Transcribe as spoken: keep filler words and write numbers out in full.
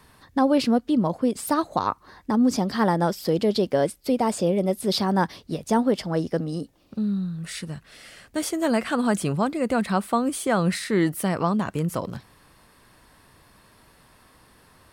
那为什么毕某会撒谎？那目前看来呢，随着这个最大嫌疑人的自杀呢，也将会成为一个谜。嗯，是的。那现在来看的话，警方这个调查方向是在往哪边走呢？